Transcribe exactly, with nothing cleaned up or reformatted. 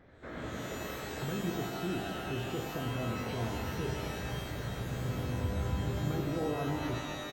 Maybe the sea is just some kind of giant fish. Maybe all I need to